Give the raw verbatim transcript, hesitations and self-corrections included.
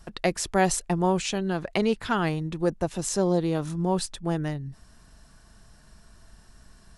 express emotion of any kind with the facility of most women.